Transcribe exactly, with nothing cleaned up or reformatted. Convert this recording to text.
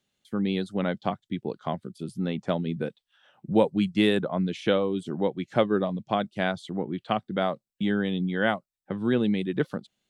for me is when I've talked to people at conferences and they tell me that what we did on the shows or what we covered on the podcasts or what we've talked about year in and year out have really made a difference.